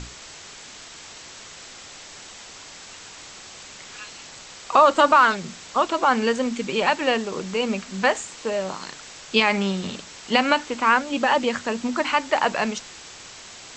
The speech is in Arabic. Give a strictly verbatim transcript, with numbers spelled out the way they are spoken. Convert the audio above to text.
اه طبعا. اه طبعا لازم تبقي قابلة اللي قدامك، بس آه، يعني لما بتتعاملي بقى بيختلف. ممكن حد ابقى مش